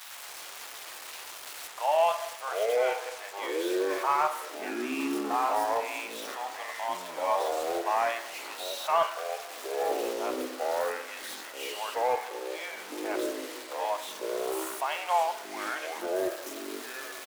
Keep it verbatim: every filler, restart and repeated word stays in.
God's first word continues, hath in these last days spoken unto us by his Son. That is short New Testament, God's final word.